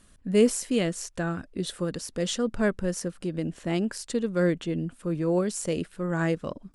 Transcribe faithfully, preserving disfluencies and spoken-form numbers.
This fiesta is for the special purpose of giving thanks to the Virgin for your safe arrival.